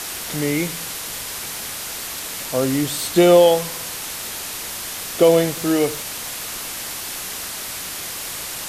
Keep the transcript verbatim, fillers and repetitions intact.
me? Are you still going through a